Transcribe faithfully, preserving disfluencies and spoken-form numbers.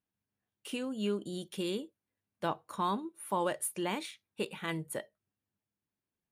Q U E K dot com forward slash headhunter.